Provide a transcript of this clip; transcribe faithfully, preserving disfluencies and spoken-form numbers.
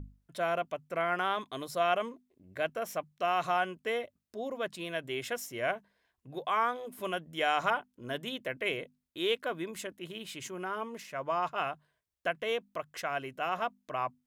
समाचारपत्राणाम् अनुसारं गतसप्ताहान्ते पूर्वचीनदेशस्य गुआङ्गफुनद्याः नदीतटे एकविंशतिः शिशूनां शवाः तटे प्रक्षालिताः प्राप्ताः।